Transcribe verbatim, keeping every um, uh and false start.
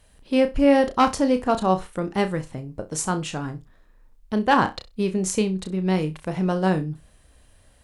He appeared utterly cut off from everything but the sunshine, and that even seemed to be made for him alone.